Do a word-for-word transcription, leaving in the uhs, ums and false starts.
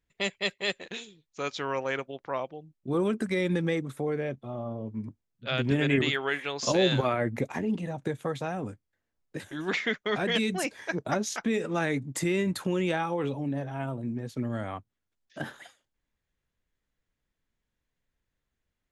Such a relatable problem. What was the game they made before that? Um, Uh, Divinity. Divinity Original Oh Sin. my God, I didn't get off that first island. I did. Really? I spent like ten, twenty hours on that island messing around.